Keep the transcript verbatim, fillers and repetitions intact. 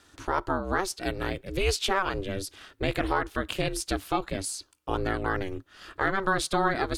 proper rest at night. These challenges make it hard for kids to focus on their learning. I remember a story of a